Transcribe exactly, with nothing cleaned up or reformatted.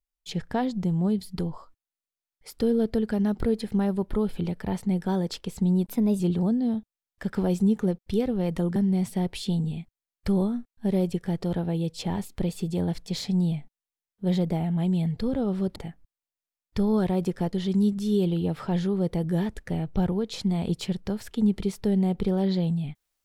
каждый мой вздох. Стоило только напротив моего профиля красной галочки смениться на зеленую, как возникло первое долгожданное сообщение, то, ради которого я час просидела в тишине, выжидая момент которого вот это. То, ради которого уже неделю я вхожу в это гадкое, порочное и чертовски непристойное приложение.